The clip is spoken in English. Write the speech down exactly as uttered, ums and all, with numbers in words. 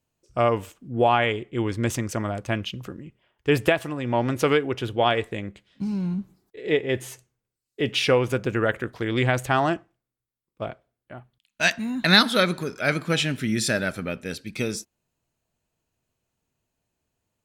of why it was missing some of that tension for me. There's definitely moments of it, which is why I think mm. it, it's it shows that the director clearly has talent. But yeah, I, and I also have a I have a question for you, Sadaf, about this, because